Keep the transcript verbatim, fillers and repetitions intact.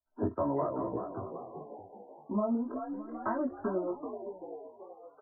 It's on a lot of levels. Monique, I would feel